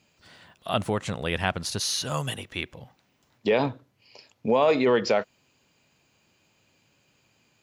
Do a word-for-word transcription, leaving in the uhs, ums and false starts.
Unfortunately, it happens to so many people. Yeah. Well, you're exactly